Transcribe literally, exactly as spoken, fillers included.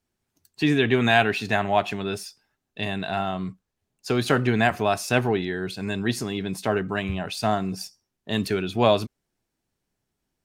she's either doing that or she's down watching with us. And um, so we started doing that for the last several years. And then recently even started bringing our sons into it as well.